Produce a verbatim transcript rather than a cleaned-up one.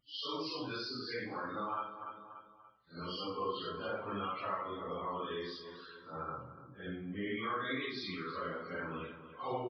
social distancing or not, I know some folks are definitely not traveling for the holidays, uh, and maybe you are going to get to see your friend and family. Hope